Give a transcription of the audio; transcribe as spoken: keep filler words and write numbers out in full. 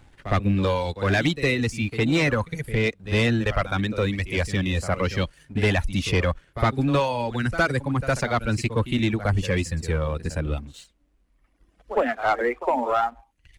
Facundo Colavite, él es ingeniero, jefe del Departamento de Investigación y Desarrollo del Astillero. Facundo, buenas tardes, ¿cómo estás? Acá Francisco Gil y Lucas Villavicencio, te saludamos. Buenas tardes, ¿cómo va?